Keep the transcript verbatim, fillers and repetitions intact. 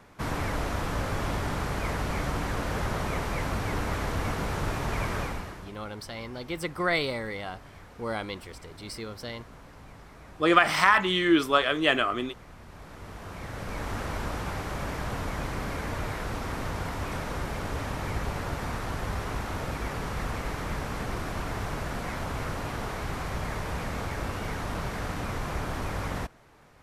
You know what I'm saying? Like, it's a gray area where I'm interested. Do you see what I'm saying? Like, if I had to use, like, I mean, yeah, no, I mean...